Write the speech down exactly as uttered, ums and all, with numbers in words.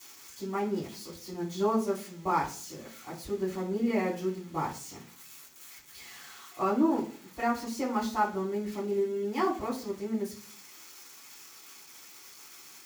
Тимонер, собственно, Джозеф Басси. Отсюда фамилия Джудит Басси. Ну, прям совсем масштабно он имя, фамилию не менял, просто вот именно